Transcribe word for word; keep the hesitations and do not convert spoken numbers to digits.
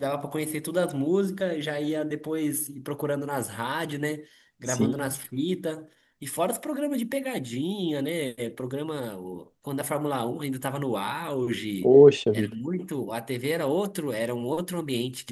Dava pra conhecer todas as músicas, já ia depois ir procurando nas rádios, né? Gravando nas Sim. fitas. E fora os programas de pegadinha, né? Programa, o- quando a Fórmula Um ainda tava no auge. Poxa Era vida. muito, a T V era outro, era um outro ambiente